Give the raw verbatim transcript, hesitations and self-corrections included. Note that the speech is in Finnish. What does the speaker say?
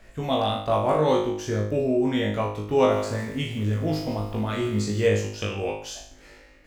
Jumala antaa varoituksia ja puhuu unien kautta tuodakseen ihmisen, uskomattoman ihmisen Jeesuksen luokse.